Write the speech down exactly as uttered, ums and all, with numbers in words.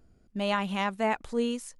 May I have that, please?